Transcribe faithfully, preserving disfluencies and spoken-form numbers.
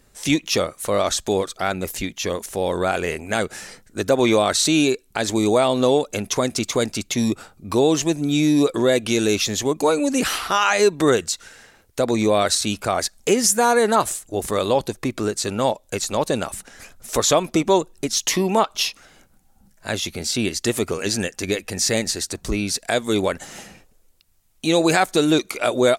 future for our sport and the future for rallying. Now, the W R C, as we well know, in twenty twenty-two goes with new regulations. We're going with the hybrid W R C cars. Is that enough? Well, for a lot of people, it's not. It's not enough. For some people, it's too much. As you can see, it's difficult, isn't it, to get consensus to please everyone. You know, we have to look at where